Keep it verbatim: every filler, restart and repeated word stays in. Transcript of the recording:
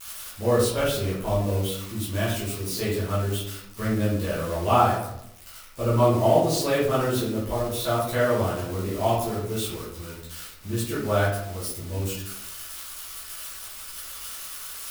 more especially upon those whose masters would say to hunters, bring them dead or alive. But among all the slave hunters in the part of South Carolina where the author of this work lived, Mister Black was the most